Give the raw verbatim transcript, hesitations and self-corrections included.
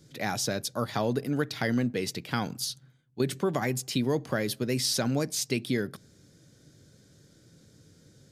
assets are held in retirement-based accounts, which provides T. Rowe Price with a somewhat stickier